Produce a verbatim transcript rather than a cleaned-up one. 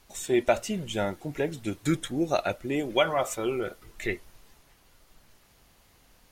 fait partie d'un complexe de deux tours appelé One Raffles Quay.